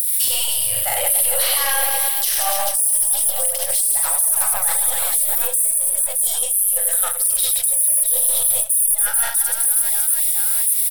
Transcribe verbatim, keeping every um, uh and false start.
key that if you have trouble speaking with your spouse about something, this is an easier conversation to begin. It's not